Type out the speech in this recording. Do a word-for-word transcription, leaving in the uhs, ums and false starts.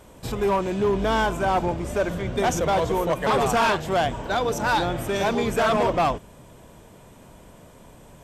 Actually, on the new Nas album, he said a few things That's about you on the title track. That was hot. You know what I'm saying? That means that all about.